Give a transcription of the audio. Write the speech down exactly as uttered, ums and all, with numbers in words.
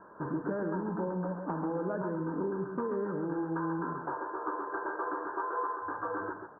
ìkẹrù bọmọ àmọ́ ọ̀làdẹ̀yìn ó ṣe é o.